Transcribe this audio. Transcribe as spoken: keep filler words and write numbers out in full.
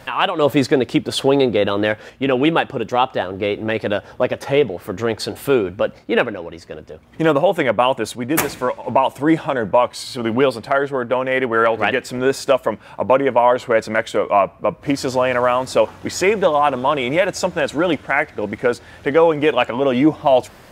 Now, I don't know if he's going to keep the swinging gate on there. You know, we might put a drop-down gate and make it a like a table for drinks and food, but you never know what he's going to do. You know, the whole thing about this, we did this for about three hundred bucks. So the wheels and tires were donated. We were able to right. get some of this stuff from a buddy of ours who had some extra uh, pieces laying around. So we saved a lot of money, and yet it's something that's really practical, because to go and get like a little U-Haul